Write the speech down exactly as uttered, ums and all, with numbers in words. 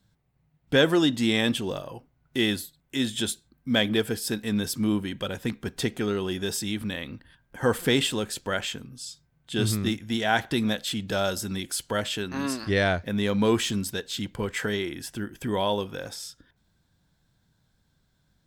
Beverly D'Angelo is is just magnificent in this movie, but I think particularly this evening, her facial expressions, just mm-hmm. the, the acting that she does and the expressions mm. yeah. and the emotions that she portrays through through all of this.